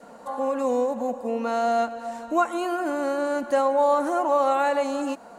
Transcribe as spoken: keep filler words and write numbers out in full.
قلوبكما وإن تظاهرا عليه